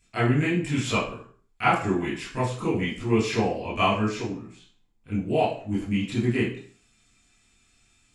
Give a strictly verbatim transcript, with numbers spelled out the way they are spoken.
I remained to supper, after which Prascovy threw a shawl about her shoulders, and walked with me to the gate.